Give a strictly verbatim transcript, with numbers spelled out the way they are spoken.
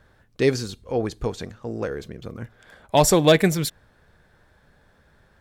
Davis is always posting hilarious memes on there. Also, like and subscribe.